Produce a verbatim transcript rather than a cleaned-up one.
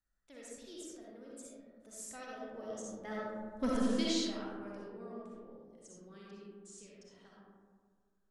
There is peace with anointing, the scarlet oils and bell, with the fish god where the whirlpool is a winding stair to hell.